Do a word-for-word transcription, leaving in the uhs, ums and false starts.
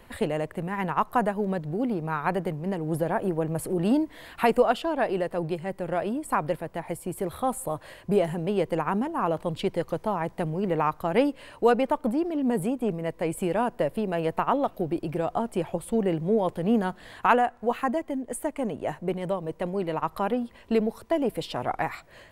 خلال اجتماع عقده مدبولي مع عدد من الوزراء والمسؤولين، حيث أشار إلى توجيهات الرئيس عبد الفتاح السيسي الخاصة بأهمية العمل على تنشيط قطاع التمويل العقاري وبتقديم المزيد من التيسيرات فيما يتعلق بإجراءات حصول المواطنين على وحدات سكنية بنظام التمويل العقاري لمختلف الشرائح.